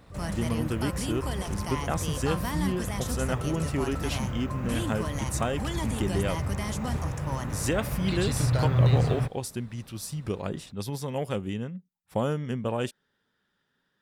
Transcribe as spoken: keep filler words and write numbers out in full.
in dem man unterwegs ist. Es wird erstens sehr viel auf seiner hohen theoretischen Ebene halt gezeigt und gelehrt. Sehr vieles kommt aber auch aus dem B zwei C-Bereich. Das muss man auch erwähnen. Vor allem im Bereich